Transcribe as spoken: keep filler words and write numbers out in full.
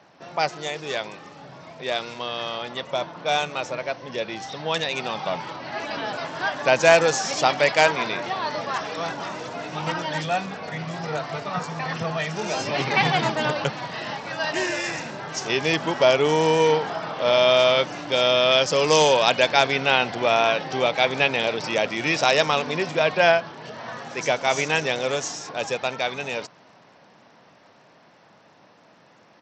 pasnya itu yang yang menyebabkan masyarakat menjadi semuanya ingin nonton. Dan saya harus sampaikan ini. Menurut Dilan, rindu berat, berarti langsung rindu sama ibu nggak? Ini ibu baru uh, ke Solo, ada kawinan, dua, dua kawinan yang harus dihadiri. Saya malam ini juga ada tiga kawinan yang harus, hajatan kawinan yang harus